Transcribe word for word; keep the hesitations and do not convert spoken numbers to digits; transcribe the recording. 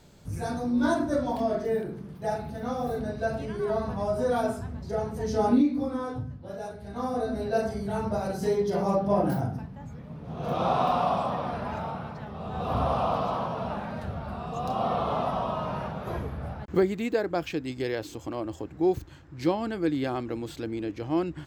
زن و مرد مهاجر در کنار ملت ایران حاضر است جانفشانی کند و در کنار ملت ایران به عرصه جهاد پا نهد. وحیدی در بخش دیگری از سخنان خود گفت جان ولی امر مسلمین جهان